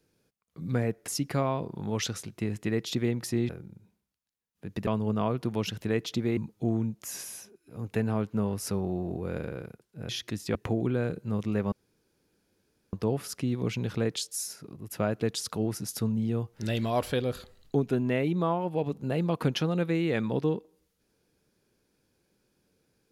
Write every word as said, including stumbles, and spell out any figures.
Man hat sie gehabt, wahrscheinlich die, die letzte W M gesehen, bei Dan Ronaldo wahrscheinlich die letzte W M und, und dann halt noch so äh, Christian Polen, noch der Lewandowski wahrscheinlich letztes oder zweitletztes grosses Turnier. Neymar vielleicht. Und der Neymar, aber Neymar könnte schon noch eine W M, oder?